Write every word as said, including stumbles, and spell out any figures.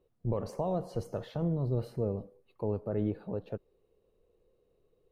Борислава це страшенно звеселило, й коли переїхали через